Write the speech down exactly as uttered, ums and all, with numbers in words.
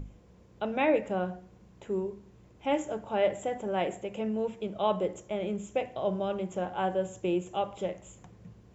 America too has acquired satellites that can move in orbit and inspect or monitor other space objects